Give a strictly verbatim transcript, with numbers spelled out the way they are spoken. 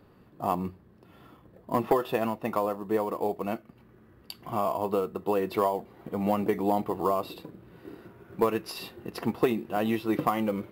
Um, unfortunately, I don't think I'll ever be able to open it. Uh, all the, the blades are all in one big lump of rust. But it's it's complete. I usually find them